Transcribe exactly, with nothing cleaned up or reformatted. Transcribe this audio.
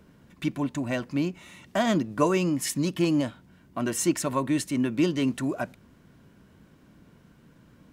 people to help me, and going sneaking on the sixth of August in the building to